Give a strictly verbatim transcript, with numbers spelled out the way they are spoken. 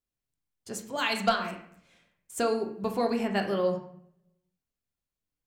Just flies by. So before we had that little